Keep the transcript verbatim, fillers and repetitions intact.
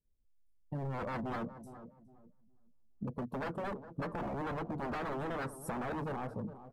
يا نهار أبيض. ده كنت باكله باكل عموما باكل توجعني من هنا بس على عيني في العسل.